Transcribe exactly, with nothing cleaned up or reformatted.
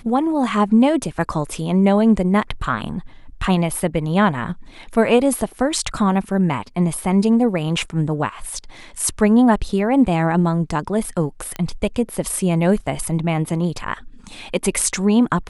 one will have no difficulty in knowing the nut pine, Pinus sabiniana, for it is the first conifer met in ascending the range from the west, springing up here and there among Douglas oaks and thickets of ceanothus and manzanita. Its extreme up